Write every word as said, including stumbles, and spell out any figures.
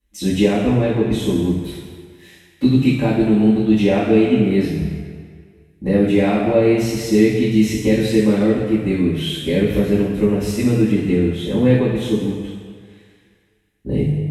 O diabo é um ego absoluto. Tudo que cabe no mundo do diabo é ele mesmo. Né? O diabo é esse ser que disse: quero ser maior do que Deus, quero fazer um trono acima do de Deus. É um ego absoluto. Né?